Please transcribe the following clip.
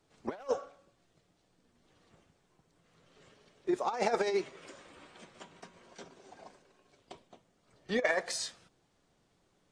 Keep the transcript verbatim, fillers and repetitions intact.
Well, if I have a here x